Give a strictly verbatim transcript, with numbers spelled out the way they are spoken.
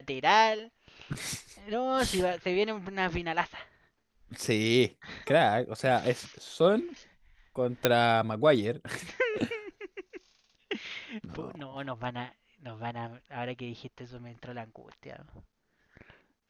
lateral. No, si va, se viene una finalaza. Sí, crack. O sea, es Son contra Maguire. No. no, nos van a, nos van a, ahora que dijiste eso me entró la angustia.